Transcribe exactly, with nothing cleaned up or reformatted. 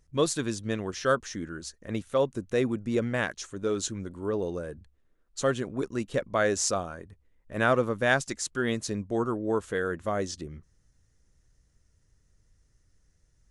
Most of his men were sharpshooters, and he felt that they would be a match for those whom the guerrilla led. Sergeant Whitley kept by his side, and out of a vast experience in border warfare advised him.